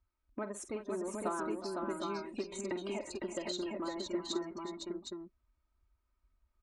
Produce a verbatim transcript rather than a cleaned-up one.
When the speaking was silent, the Duke kept possession of my attention.